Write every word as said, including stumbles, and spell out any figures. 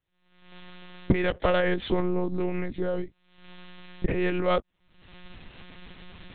Mira, para eso son los lunes, Gaby. Y ahí el vato